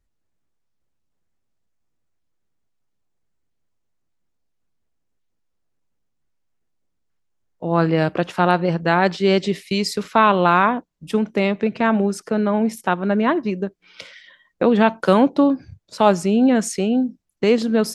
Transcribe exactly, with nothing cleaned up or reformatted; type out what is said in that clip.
Olha, para te falar a verdade, é difícil falar de um tempo em que a música não estava na minha vida. Eu já canto sozinha, assim, desde os meus